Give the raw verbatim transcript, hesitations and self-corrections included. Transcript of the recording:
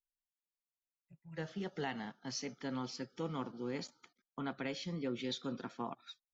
Topografia plana, excepte en el sector nord-oest, on apareixen lleugers contraforts.